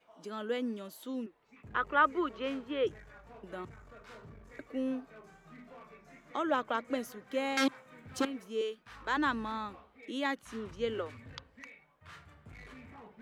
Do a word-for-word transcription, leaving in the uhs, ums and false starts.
Jangan lo enyo sun. Aklabu jenje dan. Kun. Olo akla pen suke. Chenvie. Banama. Iya timvie lo.